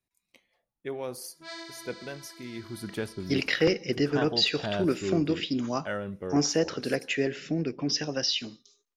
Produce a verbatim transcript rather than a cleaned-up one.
It was Steplinski who suggested Il crée et développe surtout le fonds dauphinois, ancêtre de l'actuel fonds de conservation.